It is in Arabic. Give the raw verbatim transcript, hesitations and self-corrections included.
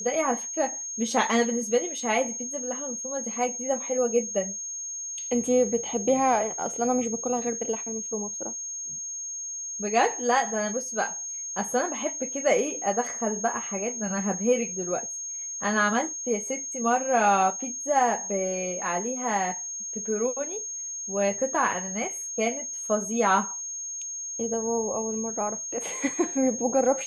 ده ايه على فكرة، مش ع... انا بالنسبة لي مش عادي، بيتزا باللحمة المفرومة دي حاجة جديدة وحلوة جدا. انتي بتحبيها؟ اصلا انا مش باكلها غير باللحمه المفرومه بصراحه. بجد لا، ده انا بصي بقى، اصل انا بحب كده ايه ادخل بقى حاجات، ده انا هبهرك دلوقتي. انا عملت يا ستي مرة بيتزا ب... عليها بيبروني وقطع اناناس، كانت فظيعة. ايه ده؟ واو، اول مره اعرف كده. بجرب